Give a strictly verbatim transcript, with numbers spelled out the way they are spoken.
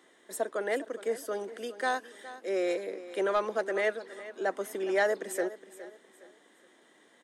conversar con él, porque eso implica eh, que no vamos a tener la posibilidad de presentar